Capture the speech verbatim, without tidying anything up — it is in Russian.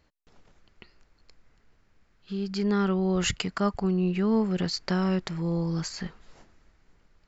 единорожки как у нее вырастают волосы